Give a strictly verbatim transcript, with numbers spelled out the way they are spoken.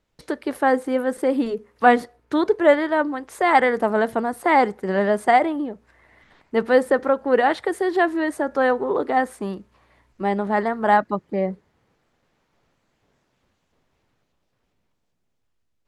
Tudo que fazia você rir. Mas tudo pra ele era muito sério, ele tava levando a sério, entendeu? Ele era serinho. Depois você procura. Eu acho que você já viu esse ator em algum lugar assim. Mas não vai lembrar porque.